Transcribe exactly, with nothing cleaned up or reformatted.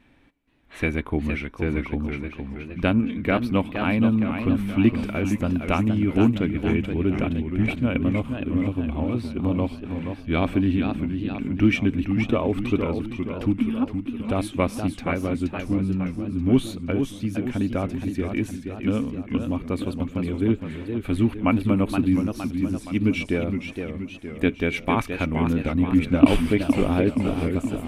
Sehr, sehr komisch, sehr, sehr, sehr komisch, sehr komisch. Dann gab es noch einen Konflikt, als dann Dani runtergewählt wurde. Dani Büchner immer noch, immer noch im Haus, immer noch, ja, finde ich, ein durchschnittlich guter Auftritt. Also tut, tut das, was sie teilweise tun muss, als diese Kandidatin, die sie halt ist, ne? Und macht das, was man von ihr will. Versucht manchmal noch so dieses, dieses Image der, der, der Spaßkanone Dani Büchner aufrechtzuerhalten.